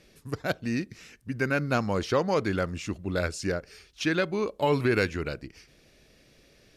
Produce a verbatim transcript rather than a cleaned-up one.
ولی بدنن نماشا مادیلمی شوخ بوله هستیه چله بو آل ویره جورده دی